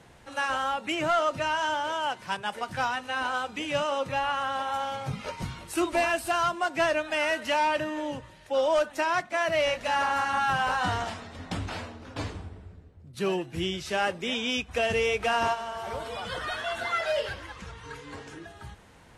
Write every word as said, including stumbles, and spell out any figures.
खाना भी होगा, खाना पकाना भी होगा, सुबह शाम घर में झाड़ू पोछा करेगा। जो भी शादी करेगा